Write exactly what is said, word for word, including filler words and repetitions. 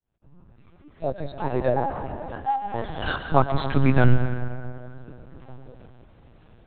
What is to be done?